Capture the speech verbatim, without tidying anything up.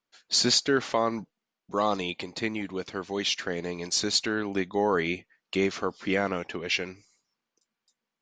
Sister Fon-Brani continued with her voice training and Sister Liguori gave her piano tuition.